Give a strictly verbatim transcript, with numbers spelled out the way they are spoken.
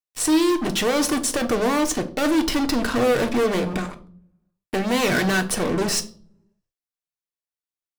See, the jewels that stud the walls have every tint and color of your rainbow, and they are not so elusive.